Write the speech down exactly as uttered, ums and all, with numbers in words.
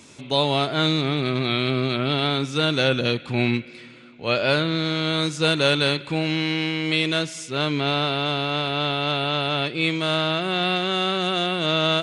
وأنزل لكم وأنزل لكم من السماء ماء